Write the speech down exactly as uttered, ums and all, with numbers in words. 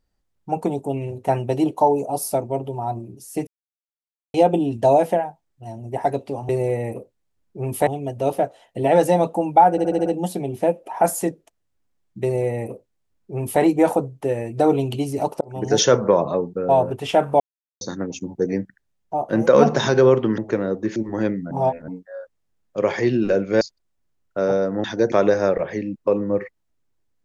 ممكن يكون كان بديل قوي أثر برضو مع السيتي. غياب الدوافع يعني دي حاجة بتبقى م- فاهم الدوافع. اللعيبة زي ما تكون بعد الموسم اللي فات حست ب- من فريق بياخد الدوري الإنجليزي أكتر من موسم. بتشبع او ب... اه بتشبع. بس احنا مش محتاجين. اه انت قلت ممكن. حاجة برضو ممكن اضيف مهمة، اه يعني رحيل الفاس. آه، من حاجات عليها رحيل بالمر.